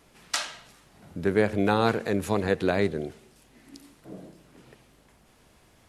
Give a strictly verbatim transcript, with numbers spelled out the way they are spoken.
De weg naar en van het lijden.